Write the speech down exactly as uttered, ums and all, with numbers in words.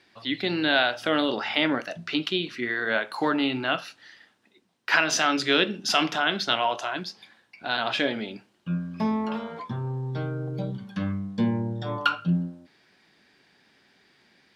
If you can uh, throw in a little hammer with that pinky, if you're uh, coordinated enough, kind of sounds good sometimes, not all times. Uh, I'll show you what I mean.